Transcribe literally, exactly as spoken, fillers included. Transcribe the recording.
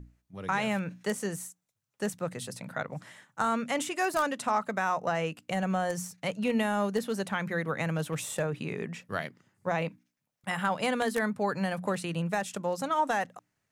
What a I am, this is, this book is just incredible. Um, and she goes on to talk about, like, enemas. You know, this was a time period where enemas were so huge. Right. Right. And how enemas are important, and, of course, eating vegetables and all that